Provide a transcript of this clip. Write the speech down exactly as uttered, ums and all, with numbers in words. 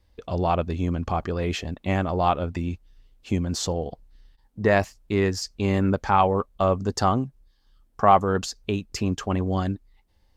a lot of the human population and a lot of the human soul. Death is in the power of the tongue. Proverbs eighteen twenty-one.